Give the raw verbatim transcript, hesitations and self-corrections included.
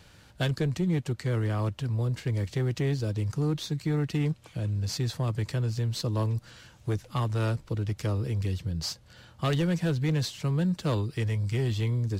and continue to carry out monitoring activities that include security and ceasefire mechanisms along with other political engagements. Al-Jamek has been instrumental in engaging the